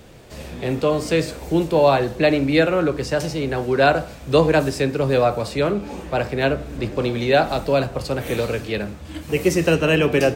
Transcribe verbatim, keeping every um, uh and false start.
Entonces, junto al Plan Invierno, lo que se hace es inaugurar dos grandes centros de evacuación para generar disponibilidad a todas las personas que lo requieran. ¿De qué se tratará el operativo?